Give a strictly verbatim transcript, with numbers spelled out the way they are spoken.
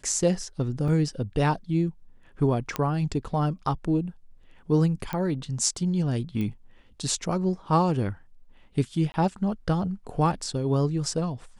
Success of those about you who are trying to climb upward will encourage and stimulate you to struggle harder if you have not done quite so well yourself.